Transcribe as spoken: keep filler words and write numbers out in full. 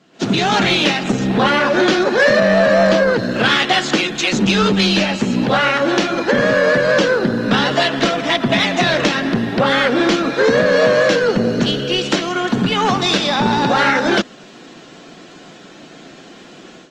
Furious, wahoo-hoo. Rider scooches dubious, wahoo-hoo. Mother goat had better run, wahoo-hoo. It is furious, wahoo.